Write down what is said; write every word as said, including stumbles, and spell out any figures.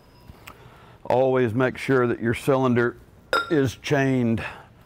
Always make sure that your cylinder is chained